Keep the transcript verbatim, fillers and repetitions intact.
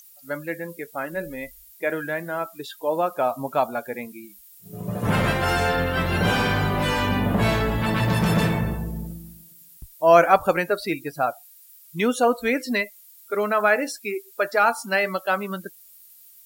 Wimbledon के final में Carolina Pliskova का मुकाबला करेंगी। और अब खबरें तफसील के साथ। न्यू साउथ वेल्स ने कोरोना वायरस के पचास नए मकामी